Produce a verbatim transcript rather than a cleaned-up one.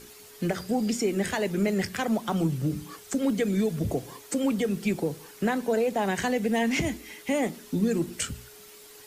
ndax boo gisee ni xale bi mel ni xar mu amul buum fu mu jëm yóbbu ko fu mu jëm kii ko naan ko reetaana xale bi naan he he wérut